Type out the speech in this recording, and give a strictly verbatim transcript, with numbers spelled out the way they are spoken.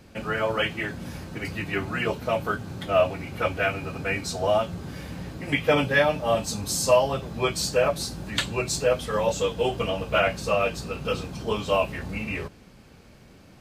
Rail right here, going to give you real comfort uh, when you come down into the main salon. You're going to be coming down on some solid wood steps. These wood steps are also open on the back side so that it doesn't close off your media.